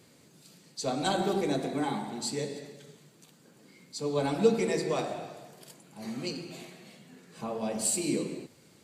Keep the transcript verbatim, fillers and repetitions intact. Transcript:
So I'm not looking at the ground. Can you see it? So what I'm looking is what? At me. How I feel.